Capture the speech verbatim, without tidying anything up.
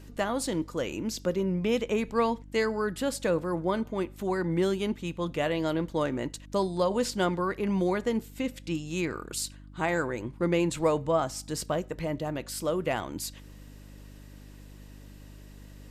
thousand claims, but in mid-April, there were just over one point four million people getting unemployment, the lowest number in more than fifty years. Hiring remains robust despite the pandemic slowdowns.